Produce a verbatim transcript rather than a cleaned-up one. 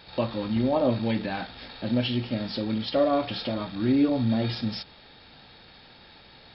buckle, and you want to avoid that as much as you can. So when you start off, just start off real nice and